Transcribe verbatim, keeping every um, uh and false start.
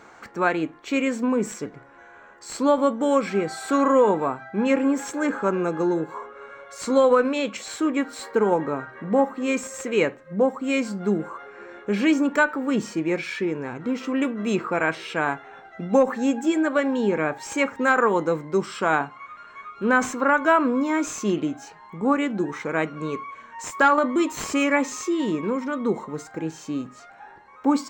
творит через мысль. Слово Божье сурово, мир неслыханно глух. Слово меч судит строго, Бог есть свет, Бог есть дух. Жизнь как выси вершина, лишь в любви хороша. Бог единого мира, всех народов душа. Нас врагам не осилить, горе души роднит. Стало быть, всей России нужно дух воскресить. Пусть